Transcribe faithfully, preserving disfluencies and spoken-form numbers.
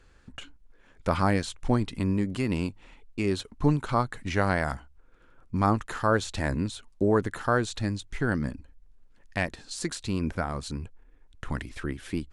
The highest point in New Guinea is Puncak Jaya, Mount Carstens, or the Carstens Pyramid, at sixteen thousand twenty-three feet.